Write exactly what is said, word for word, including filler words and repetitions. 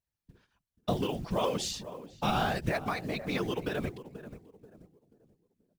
a little gross. Uh, that might make me a little bit of a